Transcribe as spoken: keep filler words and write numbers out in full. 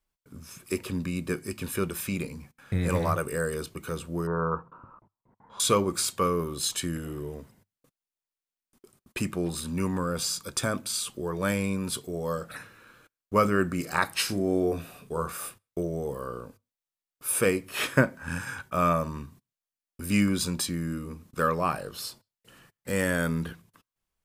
it can be it can feel defeating mm-hmm. in a lot of areas because we're so exposed to people's numerous attempts or lanes, or whether it be actual or or fake um, views into their lives. And